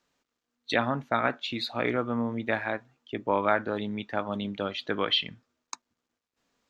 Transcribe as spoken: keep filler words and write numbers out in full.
جهان فقط چیزهایی را به ما می دهد که باور داریم می توانیم داشته باشیم.